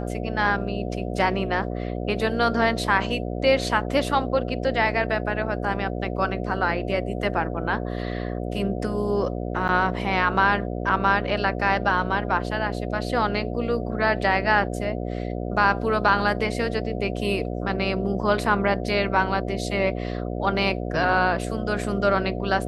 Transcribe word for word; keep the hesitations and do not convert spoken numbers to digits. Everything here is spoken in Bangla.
লাগছে কিনা আমি ঠিক জানি না। এজন্য ধরেন সাহিত্যের সাথে সম্পর্কিত জায়গার ব্যাপারে হয়তো আমি আপনাকে অনেক ভালো আইডিয়া দিতে পারবো না। কিন্তু আহ হ্যাঁ, আমার আমার এলাকায় বা আমার বাসার আশেপাশে অনেকগুলো ঘোরার জায়গা আছে। বা পুরো বাংলাদেশেও যদি দেখি, মানে মুঘল সাম্রাজ্যের বাংলাদেশে অনেক আহ সুন্দর সুন্দর অনেকগুলা